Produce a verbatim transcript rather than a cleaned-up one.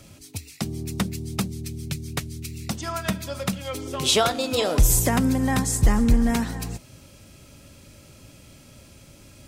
Johnny News. Stamina, stamina.